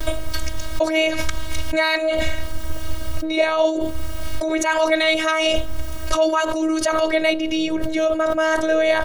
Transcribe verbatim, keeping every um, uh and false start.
โอเคงานเดี๋ยวกูไปจ้างออร์แกไนซ์ให้เพราะว่ากูรู้จักออร์แกไนซ์ดีๆเยอะมากๆเลยอะ